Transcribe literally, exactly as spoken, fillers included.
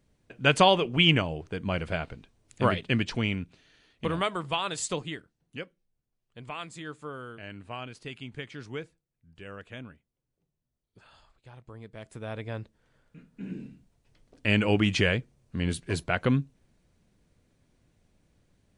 That's all that we know that might have happened. In right. Be- in between. But know. remember, Vaughn is still here. Yep. And Vaughn's here for... And Vaughn is taking pictures with Derrick Henry. We got to bring it back to that again. And O B J. I mean, is, is Beckham...